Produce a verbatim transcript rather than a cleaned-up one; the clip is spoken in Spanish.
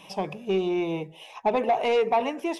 sea que, a ver, la- eh, Valencia es